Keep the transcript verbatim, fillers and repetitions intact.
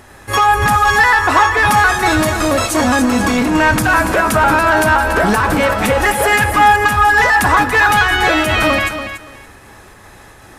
लागे फिर से